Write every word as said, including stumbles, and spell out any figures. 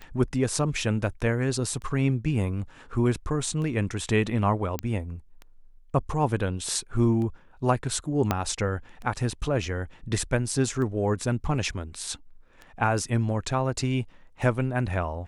with the assumption that there is a supreme being who is personally interested in our well-being, a providence who, like a schoolmaster, at his pleasure dispenses rewards and punishments, as immortality, heaven and hell,